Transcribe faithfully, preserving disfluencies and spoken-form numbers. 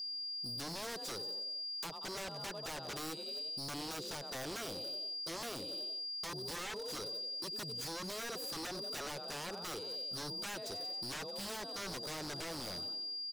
दुनिया च अपना बड़ा ब्रेक मिलने से पहले उन्हें उद्योग च एक जूनियर फिल्म कलाकार के रूप च नौकरियां तो मुका निभाइयां।